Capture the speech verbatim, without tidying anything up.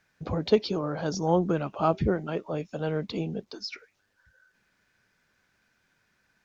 in particular has long been a popular nightlife and entertainment district.